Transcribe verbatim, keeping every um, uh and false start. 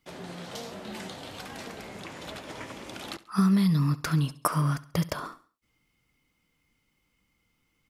雨の音に変わってた。